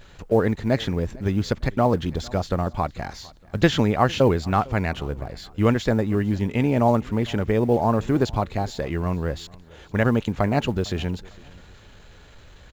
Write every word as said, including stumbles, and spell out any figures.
or in connection with the use of technology discussed on our podcast. Additionally, our show is not financial advice. You understand that you are using any and all information available on or through this podcast at your own risk. Whenever making financial decisions,